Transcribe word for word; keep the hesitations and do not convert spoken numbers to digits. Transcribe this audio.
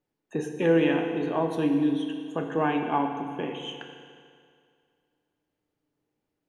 This area is also used for drying out the fish.